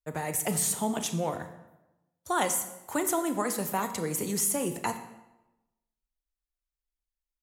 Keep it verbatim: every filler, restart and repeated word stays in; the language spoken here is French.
bags, and so much more. Plus, Quince only works with factories that use safe,